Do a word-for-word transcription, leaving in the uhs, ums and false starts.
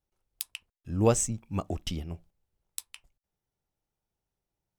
Lwasi ma otieno.